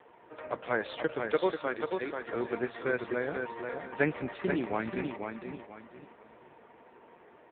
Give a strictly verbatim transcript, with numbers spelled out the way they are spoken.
Apply a strip of double-sided tape over this first layer, then continue winding, winding, winding.